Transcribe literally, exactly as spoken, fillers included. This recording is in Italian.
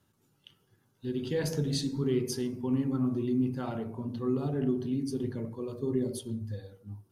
Le richieste di sicurezza imponevano di limitare e controllare l'utilizzo di calcolatori al suo interno.